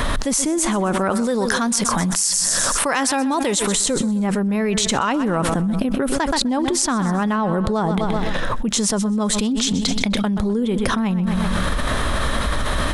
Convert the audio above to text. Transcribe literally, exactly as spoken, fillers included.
This is, however, of little consequence, for as our mothers were certainly never married to either of them, it reflects no dishonor on our blood, which is of a most ancient and unpolluted kind.